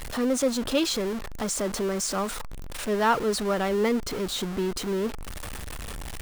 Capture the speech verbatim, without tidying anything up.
Time is education, I said to myself, for that was what I meant it should be to me.